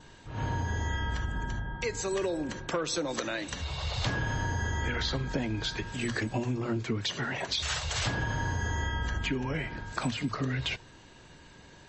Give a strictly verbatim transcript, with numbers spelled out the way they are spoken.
It's a little personal tonight. There are some things that you can only learn through experience. Joy comes from courage.